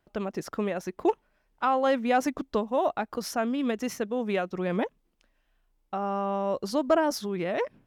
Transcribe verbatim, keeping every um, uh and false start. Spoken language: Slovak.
tematickom jazyku, ale v jazyku toho, ako sa my medzi sebou vyjadrujeme, uh, zobrazuje